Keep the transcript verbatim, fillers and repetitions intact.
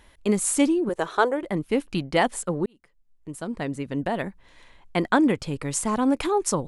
In a city with one hundred fifty deaths a week, and sometimes even better, an undertaker sat on the council.